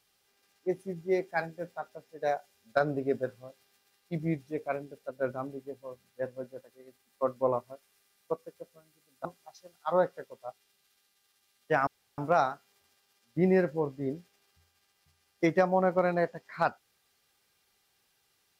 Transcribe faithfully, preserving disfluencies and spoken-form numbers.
এসির যে কারেন্টের তারটা সেটা ডান দিকে বের হয়, টিভির যে কারেন্টের তারটা ডান দিকে বের হয়, যেটাকে এসি কর্ড বলা হয়। প্রত্যেকটা পয়েন্ট কিন্তু ডান। আসেন আরো একটা কথা, যে আমরা দিনের পর দিন, এটা মনে করেন একটা খাট,